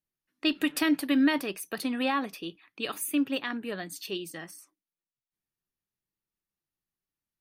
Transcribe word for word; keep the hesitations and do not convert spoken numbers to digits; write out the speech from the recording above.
They pretend to be medics, but in reality, they are simply ambulance chasers.